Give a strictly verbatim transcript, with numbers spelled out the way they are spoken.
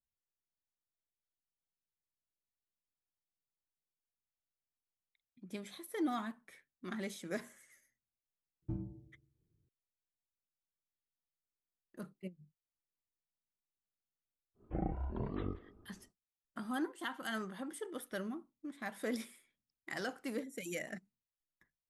انتي مش حاسة نوعك؟ معلش بقى. اوكي. أس... هو انا مش عارفة، انا ما بحبش البسطرمة، مش عارفة ليه. علاقتي بيها سيئة.